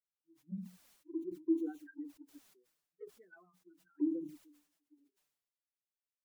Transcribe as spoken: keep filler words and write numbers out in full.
इसके अलावा